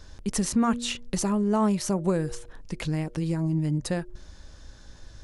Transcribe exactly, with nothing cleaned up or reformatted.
It's as much as our lives are worth, declared the young inventor.